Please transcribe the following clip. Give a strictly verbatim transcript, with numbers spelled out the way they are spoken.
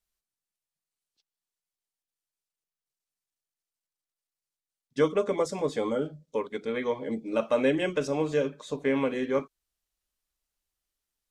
Yo creo que más emocional, porque te digo, en la pandemia empezamos ya, Sofía María y yo,